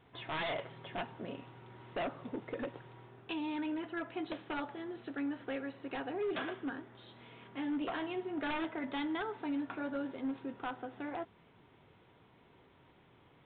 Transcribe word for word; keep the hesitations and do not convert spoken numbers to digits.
Try it. Trust me. So good. And I'm going to throw a pinch of salt in just to bring the flavors together. You don't need much. And the onions and garlic are done now, so I'm going to throw those in the food processor.